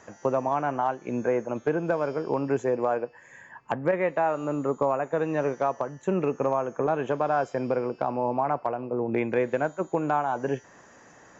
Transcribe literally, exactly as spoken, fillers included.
அற்புதமான நாள் இன்றைய தினம். பிரிந்தவர்கள் ஒன்று சேர்வார்கள். அட்வொகேட்டா இருந்துருக்கோ, வழக்கறிஞருக்கா படிச்சுன்னு இருக்கிறவாளுக்கெல்லாம் ரிஷபராசி என்பவர்களுக்கு அமோகமான பலன்கள் உண்டு. இன்றைய தினத்துக்குண்டான அதிர்ஷ்ட